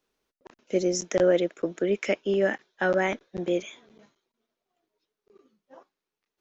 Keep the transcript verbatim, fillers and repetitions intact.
Perezida wa Repubulika iyo aba mbere